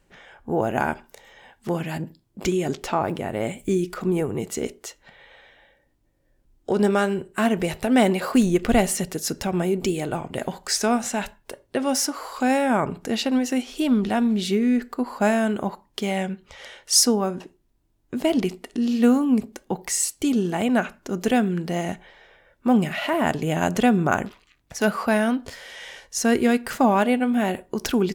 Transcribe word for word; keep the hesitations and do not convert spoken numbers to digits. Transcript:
våra, våra deltagare i communityt. Och när man arbetar med energi på det sättet så tar man ju del av det också. Så att det var så skönt. Jag kände mig så himla mjuk och skön och eh, sov väldigt lugnt och stilla i natt och drömde många härliga drömmar. Så skönt. Så jag är kvar i de här otroligt